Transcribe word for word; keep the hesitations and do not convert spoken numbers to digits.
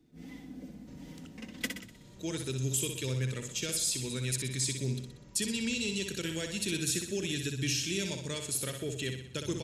Скорость до двухсот километров в час всего за несколько секунд. Тем не менее, некоторые водители до сих пор ездят без шлема, прав и страховки. Такой